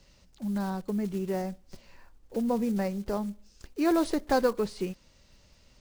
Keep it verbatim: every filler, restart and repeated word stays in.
una, come dire, un movimento. Io l'ho settato così.